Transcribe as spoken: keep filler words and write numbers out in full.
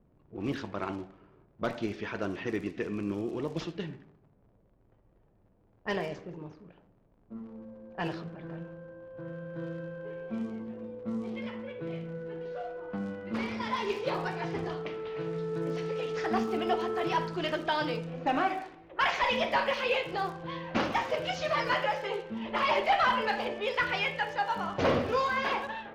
ومين خبر عنه؟ بركي في حدا حابب ينتقم منه ولبسه التهمه. انا يا استاذ منصور انا خبرت عنه. اذا فكرك تخلصتي منه بهالطريقه بتكوني غلطانه. سمر ما رح خليك تدمري حياتنا، بتكسر كل شيء بهالمدرسه، رح يهدمها قبل ما تهدمي لنا حياتنا بسببها. روحي